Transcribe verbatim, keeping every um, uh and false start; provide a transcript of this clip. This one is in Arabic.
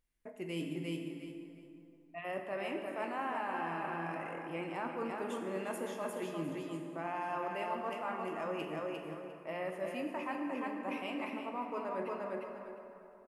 ابتدائي ابتدائي. آه، تمام. فانا يعني انا كنت مش من الناس الشاطرين، ف ودايما بطلع من الاوائل. آه، ففي امتحان من الامتحان احنا طبعا كنا بن-